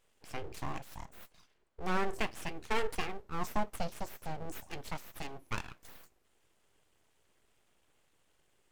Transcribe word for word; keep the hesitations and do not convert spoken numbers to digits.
choices. Non-fiction content also teaches students interesting facts.